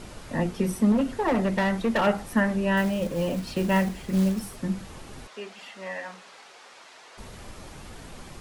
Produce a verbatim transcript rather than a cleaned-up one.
Yani kesinlikle öyle. Bence de artık sen de yani e, bir şeyler düşünmelisin diye düşünüyorum.